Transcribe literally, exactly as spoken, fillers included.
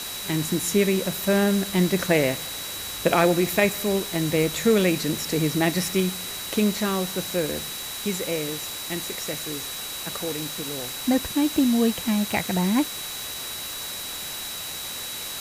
and sincerely affirm and declare that I will be faithful and bear true allegiance to His Majesty, King Charles the Third, his heirs and successors, according to law. នៅថ្ងៃទីមួយខែកក្កដា